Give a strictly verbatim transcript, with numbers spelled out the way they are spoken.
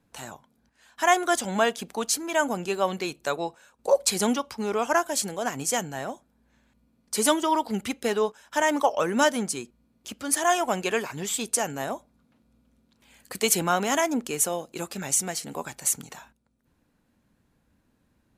같아요. 하나님과 정말 깊고 친밀한 관계 가운데 있다고 꼭 재정적 풍요를 허락하시는 건 아니지 않나요? 재정적으로 궁핍해도 하나님과 얼마든지 깊은 사랑의 관계를 나눌 수 있지 않나요? 그때 제 마음에 하나님께서 이렇게 말씀하시는 것 같았습니다.